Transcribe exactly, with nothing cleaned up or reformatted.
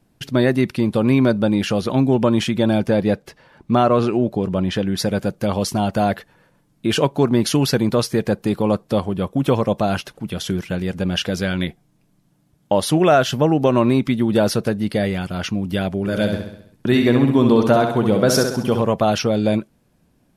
mely egyébként a németben és az angolban is igen elterjedt, már az ókorban is előszeretettel használták, és akkor még szó szerint azt értették alatta, hogy a kutyaharapást kutyaszőrrel érdemes kezelni. A szólás valóban a népi gyógyászat egyik eljárásmódjából ered. Régen úgy gondolták, hogy a veszett kutyaharapása ellen